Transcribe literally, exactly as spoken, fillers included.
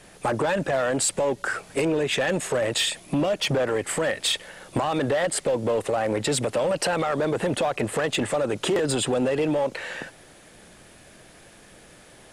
My grandparents spoke English and French, much better at French. Mom and Dad spoke both languages, but the only time I remember them talking French in front of the kids was when they didn't want